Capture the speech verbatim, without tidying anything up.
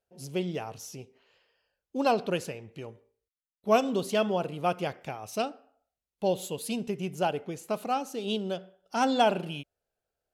svegliarsi. Un altro esempio. Quando siamo arrivati a casa, posso sintetizzare questa frase in all'arrivo.